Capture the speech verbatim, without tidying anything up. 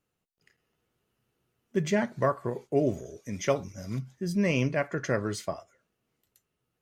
The Jack Barker Oval in Cheltenham is named after Trevor's father.